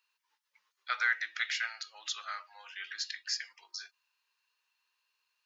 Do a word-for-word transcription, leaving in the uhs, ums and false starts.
Other depictions also have more realistic symbols in them.